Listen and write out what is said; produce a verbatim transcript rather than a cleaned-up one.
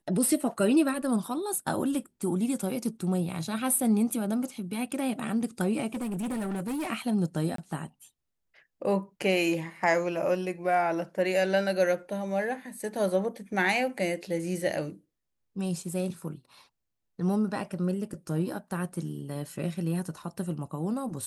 بصي فكريني بعد ما نخلص اقول لك تقولي لي طريقه التوميه، عشان حاسه ان انت ما دام بتحبيها كده يبقى عندك طريقه كده جديده لولبيه احلى من الطريقه بتاعتي. اوكي، هحاول اقولك بقى على الطريقة اللي انا جربتها مرة حسيتها ظبطت معايا وكانت لذيذة قوي. ماشي زي الفل. المهم بقى اكمل لك الطريقه بتاعه الفراخ اللي هي هتتحط في المكرونه.